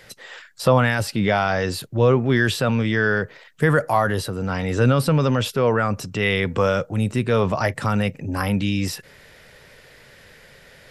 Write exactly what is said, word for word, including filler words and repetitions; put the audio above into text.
So I want to ask you guys, what were some of your favorite artists of the nineties? I know some of them are still around today, but when you think of iconic nineties